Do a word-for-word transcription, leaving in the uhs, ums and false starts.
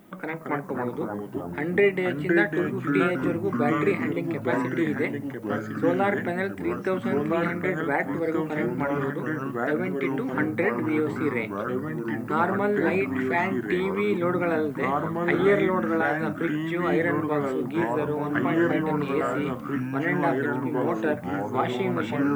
Connect ಮಾಡ್ಕೋಬಹುದು. Hundred H ಇಂದ two fifty H ವರೆಗೂ ಬ್ಯಾಟ್ರಿ ಹ್ಯಾಂಡ್ಲಿಂಗ್ ಕೆಪಾಸಿಟಿ ಇದೆ. Solar panel three thousand three hundred watt ವರೆಗೂ connect ಮಾಡಬಹುದು. Seventy to hundred V O C range. Normal light, fan, TV ಲೋಡ್ಗಳಲ್ಲದೆ higher ಲೋಡ್ಗಳಾದ fridge, iron box, geyser, one point five ton A C, one and half H P motor, washing machine,